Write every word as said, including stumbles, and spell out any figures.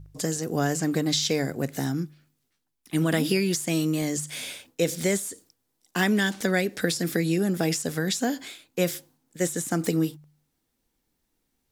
as it was, I'm going to share it with them. And what I hear you saying is, if this, I'm not the right person for you and vice versa, if this is something we